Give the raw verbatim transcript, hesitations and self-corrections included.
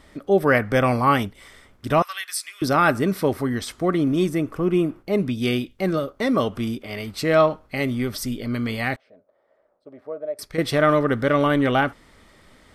over at BetOnline. Get all the latest news, odds, info for your sporting needs, including N B A, M L B, N H L, and U F C M M A action. So before the next pitch, head on over to BetOnline your laptop.